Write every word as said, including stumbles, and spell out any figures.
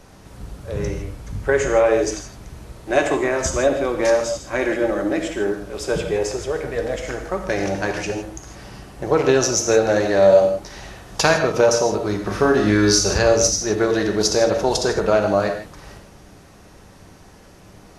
a pressurized natural gas, landfill gas, hydrogen, or a mixture of such gases, or it could be a mixture of propane and hydrogen. And what it is is then a uh, type of vessel that we prefer to use that has the ability to withstand a full stick of dynamite